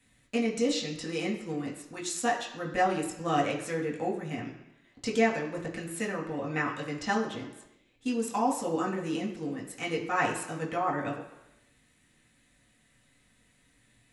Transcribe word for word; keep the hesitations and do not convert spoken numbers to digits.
In addition to the influence which such rebellious blood exerted over him, together with a considerable amount of intelligence, he was also under the influence and advice of a daughter of